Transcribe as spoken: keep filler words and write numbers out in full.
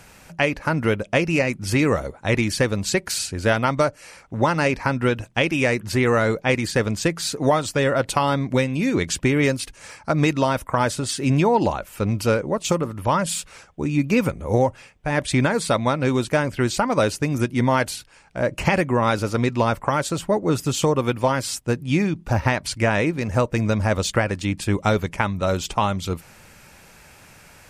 eight hundred, eighty-eight oh, eighty-seven six is our number. one eight hundred, eighty-eight oh, eighty-seven six. Was there a time when you experienced a midlife crisis in your life? And uh, what sort of advice were you given? Or perhaps you know someone who was going through some of those things that you might uh, categorise as a midlife crisis. What was the sort of advice that you perhaps gave in helping them have a strategy to overcome those times of